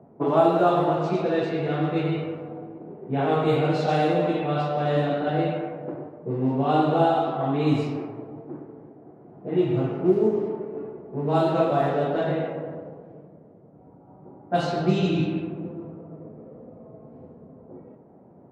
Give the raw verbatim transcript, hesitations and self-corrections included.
वालदा हम अच्छी तरह से जानते हैं, यहाँ के हर शायरों के पास पाया जाता है। तो मुबालगा आमेज यानी भरपूर मुबालगा पाया जाता है। तस्दीक